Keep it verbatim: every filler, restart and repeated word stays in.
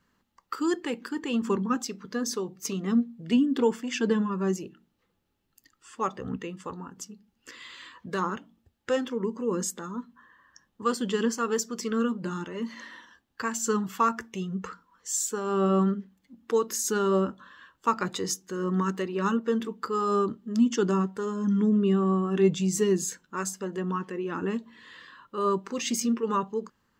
câte, câte informații putem să obținem dintr-o fișă de magazin. Foarte multe informații. Dar, pentru lucrul ăsta, vă sugerez să aveți puțină răbdare ca să-mi fac timp să pot să fac acest material, pentru că niciodată nu-mi regizez astfel de materiale. Pur și simplu mă apuc